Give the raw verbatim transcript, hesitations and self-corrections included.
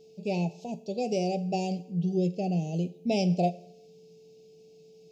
che ha fatto cadere ben due canali, mentre